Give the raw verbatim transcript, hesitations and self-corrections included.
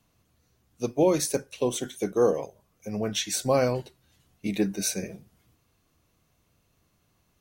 The boy stepped closer to the girl, and when she smiled, he did the same.